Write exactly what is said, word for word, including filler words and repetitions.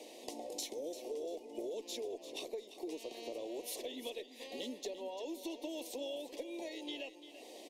長老傍聴破壊工作からお使いまで忍者のアウトソースをお考えになった。